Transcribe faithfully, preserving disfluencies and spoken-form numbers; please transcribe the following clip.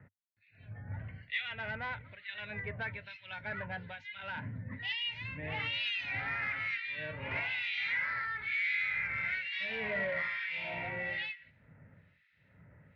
Yuk anak-anak, perjalanan kita kita mulakan dengan basmalah. Bismillahirrahmanirrahim.